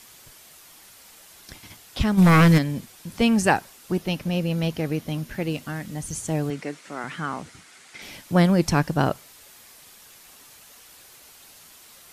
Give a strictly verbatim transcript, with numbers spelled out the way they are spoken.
Chem one and things that we think maybe make everything pretty aren't necessarily good for our health. When we talk about